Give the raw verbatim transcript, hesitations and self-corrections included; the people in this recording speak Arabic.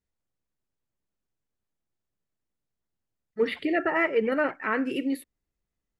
مشكلة بقى ان انا عندي ابني